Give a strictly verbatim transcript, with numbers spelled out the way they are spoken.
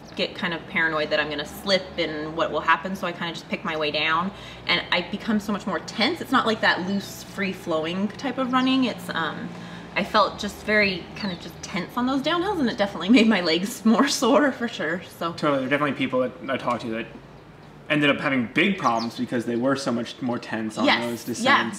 get kind of paranoid that I'm gonna slip and what will happen, so I kind of just pick my way down, and I become so much more tense. It's not like that loose, free-flowing type of running. It's um I felt just very kind of just tense on those downhills, and it definitely made my legs more sore for sure. So totally, there are definitely people that I talked to that ended up having big problems because they were so much more tense on yes. those descents.